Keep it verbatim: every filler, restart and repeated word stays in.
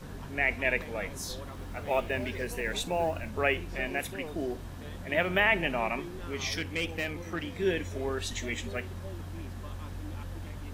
magnetic lights. I bought them because they are small and bright, and that's pretty cool. And they have a magnet on them, which should make them pretty good for situations like